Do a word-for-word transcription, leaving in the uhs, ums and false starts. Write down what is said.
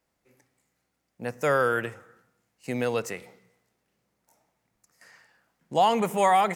And a third, humility. Long before